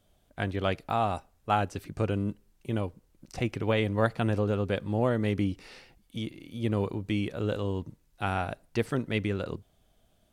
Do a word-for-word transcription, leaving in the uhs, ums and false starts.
and you're like, ah, lads, if you put in, you know, take it away and work on it a little bit more, maybe, you, you know, it would be a little uh, different, maybe a little